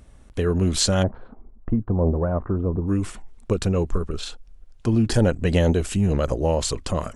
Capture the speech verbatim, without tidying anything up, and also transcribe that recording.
They removed sacks, peeped among the rafters of the roof, but to no purpose. The lieutenant began to fume at the loss of time.